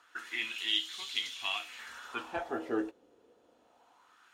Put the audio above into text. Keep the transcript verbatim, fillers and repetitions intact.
In a cooking pot, the temperature